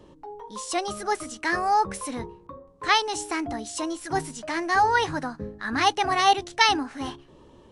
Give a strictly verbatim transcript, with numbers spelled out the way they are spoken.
一緒に過ごす時間を多くする。飼い主さんと一緒に過ごす時間が多いほど甘えてもらえる機会も増え、